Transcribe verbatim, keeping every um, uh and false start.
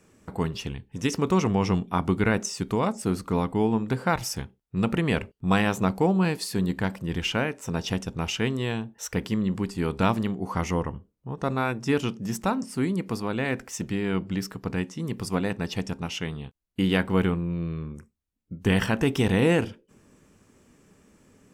Закончили. Здесь мы тоже можем обыграть ситуацию с глаголом dejarse. Например, моя знакомая все никак не решается начать отношения с каким-нибудь ее давним ухажером. Вот она держит дистанцию и не позволяет к себе близко подойти, не позволяет начать отношения. И я говорю, déjate querer.